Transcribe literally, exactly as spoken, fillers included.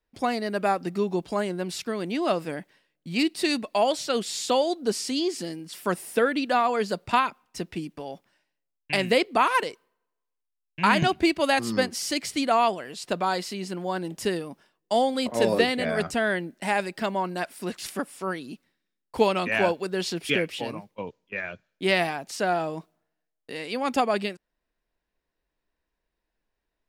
complaining about the Google Play and them screwing you over. YouTube also sold the seasons for thirty dollars a pop to people, mm. and they bought it. Mm. I know people that mm. spent sixty dollars to buy season one and two, only to oh, then yeah. in return have it come on Netflix for free, quote unquote, yeah. with their subscription. Yeah, quote unquote, yeah. Yeah, so you want to talk about getting